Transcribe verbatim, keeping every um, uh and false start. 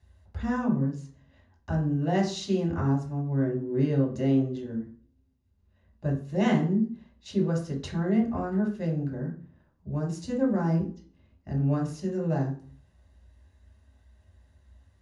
powers unless she and Ozma were in real danger. But then she was to turn it on her finger, once to the right and once to the left.